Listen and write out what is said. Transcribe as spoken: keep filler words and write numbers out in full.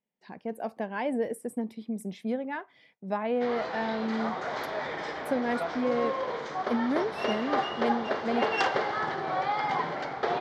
Tag. Jetzt auf der Reise ist es natürlich ein bisschen schwieriger, weil ähm, zum Beispiel in München, wenn, wenn ich